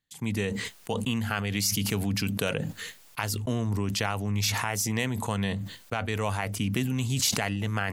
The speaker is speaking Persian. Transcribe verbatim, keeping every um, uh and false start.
میده با این همه ریسکی که وجود داره. از عمر و جوونیش هزینه میکنه و به راحتی بدون هیچ دلیل منطقی